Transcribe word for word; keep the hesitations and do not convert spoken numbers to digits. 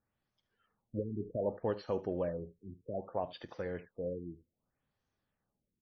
Wanda teleports Hope away, and Cyclops declares for